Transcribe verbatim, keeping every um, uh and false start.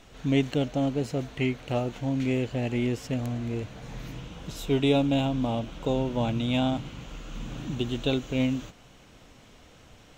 उम्मीद करता हूँ कि सब ठीक ठाक होंगे, खैरियत से होंगे। इस वीडियो में हम आपको वानिया डिजिटल प्रिंट